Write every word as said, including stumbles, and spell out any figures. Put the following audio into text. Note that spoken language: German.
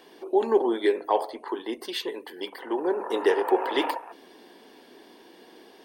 Beunruhigen auch die politischen Entwicklungen in der Republik.